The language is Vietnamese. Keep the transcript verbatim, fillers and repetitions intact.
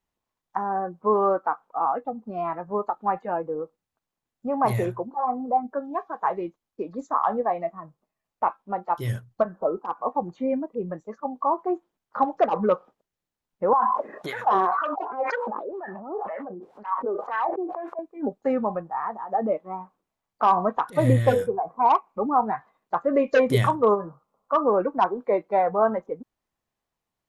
À, vừa tập ở trong nhà rồi vừa tập ngoài trời được. Nhưng mà chị Dạ, cũng đang đang cân nhắc là tại vì chị chỉ sợ như vậy này Thành. Tập mình tập dạ, mình tự tập ở phòng gym á, thì mình sẽ không có cái không có cái động lực, hiểu không? Tức dạ, là không có ai thúc đẩy mình hết để mình đạt được cái cái cái cái, cái mục tiêu mà mình đã đã đã đề ra. Còn với tập với pê tê thì à, lại khác, đúng không nè? Tập với pê tê thì có dạ, người, có người lúc nào cũng kề kề bên là chỉnh